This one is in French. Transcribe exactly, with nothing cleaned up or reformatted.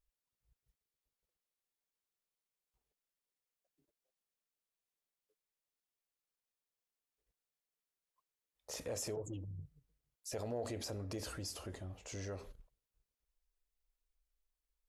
C'est assez horrible. C'est vraiment horrible, ça nous détruit ce truc, hein, je te jure.